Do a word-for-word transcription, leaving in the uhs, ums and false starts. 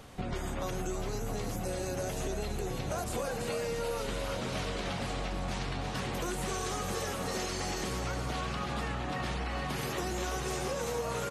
I'm doing things that I shouldn't do. That's what it is.